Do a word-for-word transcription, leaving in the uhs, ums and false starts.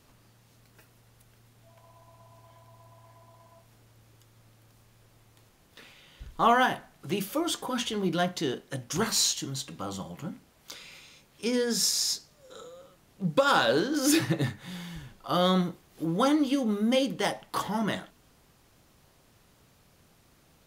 All right, the first question we'd like to address to Mister Buzz Aldrin is, uh, Buzz, um, when you made that comment